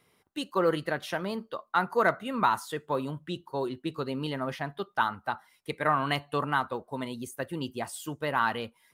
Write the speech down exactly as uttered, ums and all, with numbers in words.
piccolo ritracciamento ancora più in basso e poi un picco, il picco del millenovecentottanta, che però non è tornato come negli Stati Uniti a superare